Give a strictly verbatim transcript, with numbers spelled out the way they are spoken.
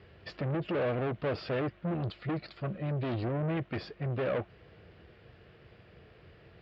ist in Mitteleuropa selten und fliegt von Ende Juni bis Ende August.